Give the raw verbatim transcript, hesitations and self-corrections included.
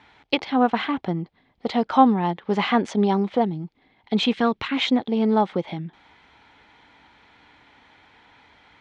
It, however, happened that her comrade was a handsome young Fleming, and she fell passionately in love with him.